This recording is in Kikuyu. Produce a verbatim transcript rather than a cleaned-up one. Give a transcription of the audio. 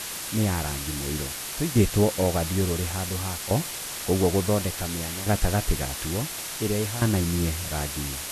nĩ ya rangi mũirũ. Tũigĩtwo o gathiũrũrĩ handũ hako, koguo gũthondeka mĩanya gatagatĩ gatuo ĩrĩa ĩhanainie rangi.